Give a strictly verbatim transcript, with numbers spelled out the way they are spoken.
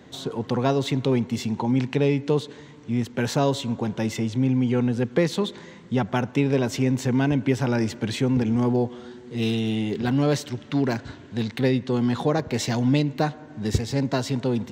Otorgados ciento veinticinco mil créditos y dispersados cincuenta y seis mil millones de pesos, y a partir de la siguiente semana empieza la dispersión del nuevo, eh, la nueva estructura del crédito de mejora, que se aumenta de sesenta a ciento veinticinco.